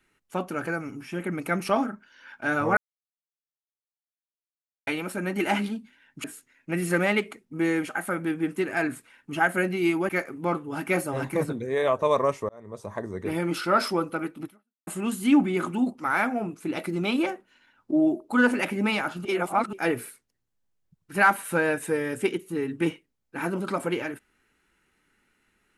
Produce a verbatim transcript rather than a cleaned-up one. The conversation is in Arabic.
فتره كده مش فاكر من كام شهر. آه، اه. وانا يعني مثلا النادي الاهلي مش عارف، نادي الزمالك ب- مش عارفه ب مئتين الف، مش عارفه نادي وك... برضه وهكذا وهكذا. اللي هي يعتبر رشوه يعني، مثلا حاجه زي كده. هي مش رشوه، انت بت... بتروح الفلوس دي وبياخدوك معاهم في الاكاديميه، وكل ده في الاكاديميه عشان تبقى في فريق الف، بتلعب في في فئه الب لحد ما تطلع فريق الف.